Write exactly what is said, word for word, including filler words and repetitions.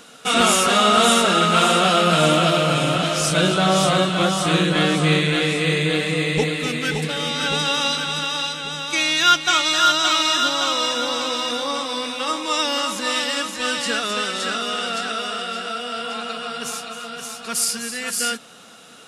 सलामत रहे। हुक्म था कि अता नमाज़े बजा कसरे